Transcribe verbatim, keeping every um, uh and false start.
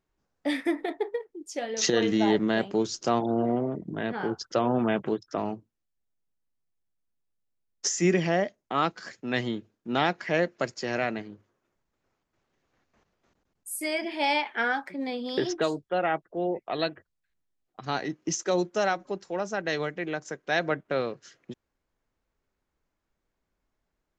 चलो कोई चलिए बात मैं नहीं। पूछता हूँ मैं हाँ। पूछता हूँ मैं पूछता हूँ। सिर है, आंख नहीं, नाक है पर चेहरा नहीं। सिर है, आंख नहीं। इसका उत्तर आपको अलग, हाँ इ- इसका उत्तर आपको थोड़ा सा डाइवर्टेड लग सकता है, बट